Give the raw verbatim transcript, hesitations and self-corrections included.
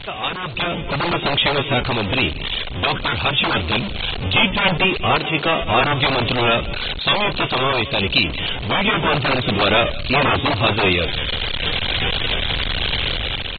ఆరోగ్య కుటుంబ సంక్షేమ శాఖ మంత్రి డాక్టర్ హర్షవర్ధన్ జీ ట్వంటీ ఆర్థిక ఆరోగ్య మంత్రుల సంయుక్త సమావేశానికి వీడియో కాన్ఫరెన్స్ ద్వారా ఈ రోజు హాజరయ్యారు.